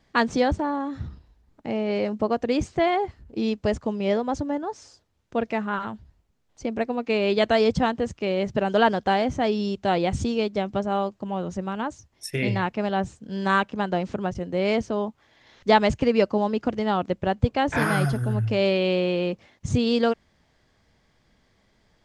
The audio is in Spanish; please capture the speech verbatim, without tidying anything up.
Ansiosa, eh, un poco triste y pues con miedo más o menos, porque ajá, siempre como que ella te había dicho antes que esperando la nota esa y todavía sigue, ya han pasado como dos semanas y Sí. nada que me las, nada que me han dado información de eso. Ya me escribió como mi coordinador de prácticas y me ha dicho como Ah, que sí, lo